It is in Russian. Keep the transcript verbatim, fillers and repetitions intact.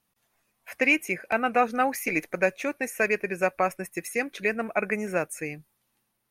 В-третьих, она должна усилить подотчетность Совета Безопасности всем членам Организации.